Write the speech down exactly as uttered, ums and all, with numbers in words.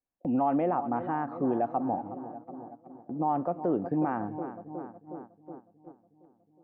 ผมนอนไม่หลับมาห้าคืนแล้วครับหมอนอนก็ตื่นขึ้นมา